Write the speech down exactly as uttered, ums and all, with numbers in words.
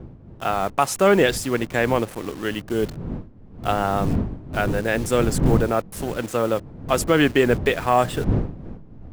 Uh, Bastoni actually, when he came on, I thought looked really good. Um, and then Nzola scored, and I thought Nzola, I was probably being a bit harsh at